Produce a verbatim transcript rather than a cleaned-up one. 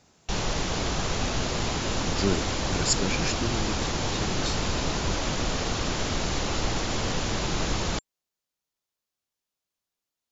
джой расскажи что нибудь интересное